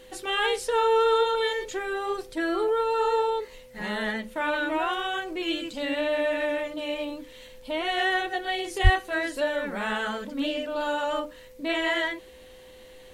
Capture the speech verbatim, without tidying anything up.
My soul in truth to roam, and from wrong be turning. Heavenly zephyrs around me blow, bend